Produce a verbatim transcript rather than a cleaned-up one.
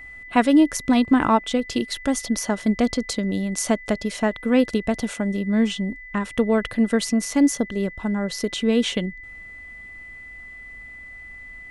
Having explained my object, he expressed himself indebted to me and said that he felt greatly better from the immersion, afterward conversing sensibly upon our situation.